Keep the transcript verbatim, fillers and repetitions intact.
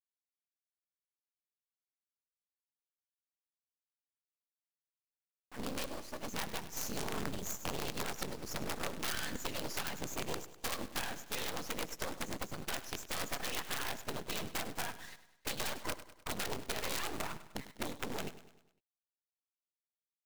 A mí me gusta que sea de acción, misterio, si me gusta un romance, me gustan esas series tontas, yo veo series tontas y que son todas chistosas, relajadas, que no tienen tanta, que yo como limpiar el agua, no como